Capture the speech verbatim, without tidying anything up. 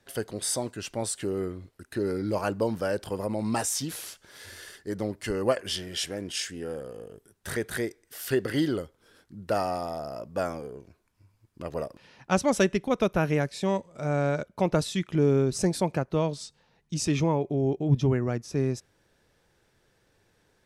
Fait qu'on sent que je pense que, que leur album va être vraiment massif. Et donc, euh, ouais, je suis euh, très, très fébrile. Ben, euh, ben voilà. Asma, ça a été quoi, toi, ta réaction euh, quand tu as su que le cinq cent quatorze, il s'est joint au, au Joyride? C'est...